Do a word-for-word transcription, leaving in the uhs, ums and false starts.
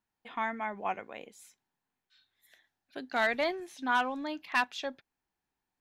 harm our waterways. The gardens not only capture